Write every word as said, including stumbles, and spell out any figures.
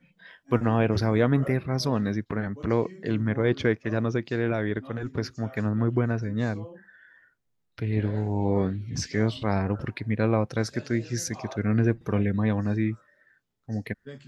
Pero no, a ver, o sea, obviamente hay razones y por ejemplo, el mero hecho de que ella no se quiere la vivir con él, pues como que no es muy buena señal. Pero es que es raro porque mira la otra vez que tú dijiste que tuvieron ese problema y aún así como que